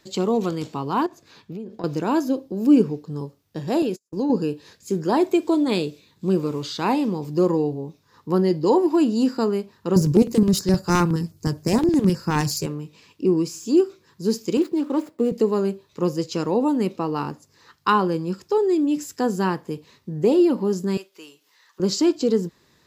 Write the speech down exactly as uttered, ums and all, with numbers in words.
зачарований палац, він одразу вигукнув: «Гей, слуги, сідлайте коней, ми вирушаємо в дорогу». Вони довго їхали розбитими шляхами та темними хащами, і усіх зустрічних розпитували про зачарований палац, але ніхто не міг сказати, де його знайти. Лише через